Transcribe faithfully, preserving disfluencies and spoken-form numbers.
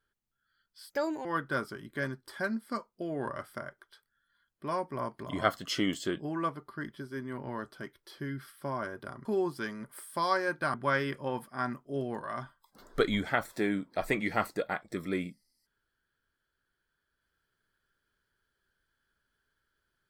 Stone or desert. You gain a ten foot aura effect. Blah, blah, blah. You have to choose to... All other creatures in your aura take two fire damage. Causing fire damage way of an aura. But you have to... I think you have to actively...